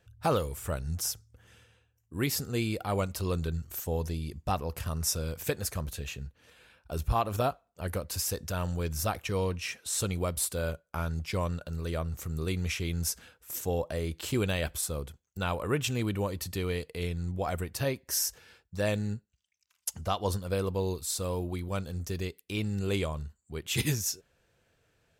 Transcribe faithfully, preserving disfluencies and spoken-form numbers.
Hello, friends. Recently, I went to London for the Battle Cancer fitness competition. As part of that, I got to sit down with Zach George, Sonny Webster, and John and Leon from the Lean Machines for a Q and A episode. Now, originally, we'd wanted to do it in Whatever It Takes. Then that wasn't available, so we went and did it in Leon, which is